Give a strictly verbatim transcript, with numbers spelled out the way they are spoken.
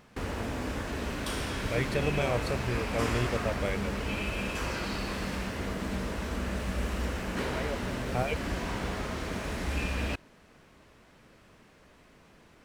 भाई चलो मैं व्हाट्सएप दे देता हूँ, नहीं बता पाएगा। हाँ